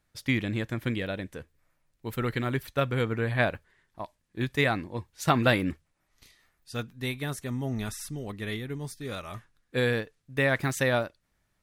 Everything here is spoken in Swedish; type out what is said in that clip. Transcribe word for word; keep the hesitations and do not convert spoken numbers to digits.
Styrenheten fungerar inte. Och för att kunna lyfta behöver du det här. Ja, ut igen och samla in. Så att det är ganska många små grejer du måste göra. Uh, det jag kan säga